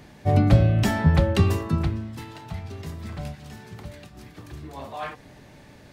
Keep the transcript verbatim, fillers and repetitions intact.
You want light?